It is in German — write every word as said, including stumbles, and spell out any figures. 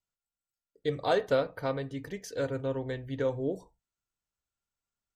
Im Alter kamen die Kriegserinnerungen wieder hoch.